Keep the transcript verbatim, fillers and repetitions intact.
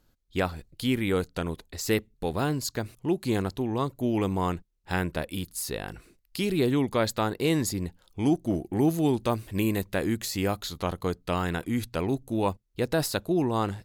ja kirjoittanut Seppo Vänskä, lukijana tullaan kuulemaan häntä itseään. Kirja julkaistaan ensin luku luvulta niin, että yksi jakso tarkoittaa aina yhtä lukua, ja tässä kuullaan